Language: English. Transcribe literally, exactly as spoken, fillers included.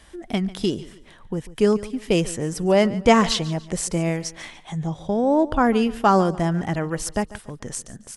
and Keith, with guilty faces, went dashing up the stairs, and the whole party followed them at a respectful distance.